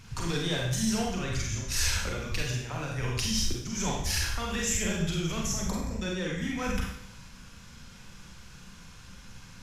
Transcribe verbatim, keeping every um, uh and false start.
condamné à dix ans de réclusion. L'avocat général avait requis douze ans. Un Bressuien de vingt-cinq ans condamné à huit mois de